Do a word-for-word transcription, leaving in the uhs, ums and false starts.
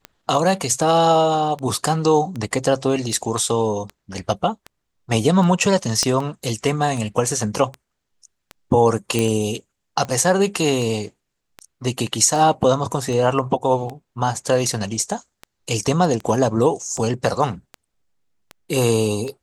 Ahora que estaba buscando de qué trató el discurso del Papa, me llama mucho la atención el tema en el cual se centró, porque a pesar de que, de que quizá podamos considerarlo un poco más tradicionalista, el tema del cual habló fue el perdón. Eh,